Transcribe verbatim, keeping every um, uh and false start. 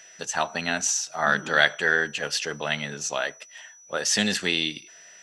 that's helping us. Our mm-hmm. director, Joe Stribling, is like, well, as soon as we